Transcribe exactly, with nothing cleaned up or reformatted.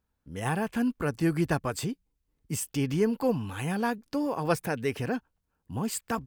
Marathon प्रतियोगितापछि स्टेडियमको मायालाग्दो अवस्था देखेर म स्तब्ध भएँ।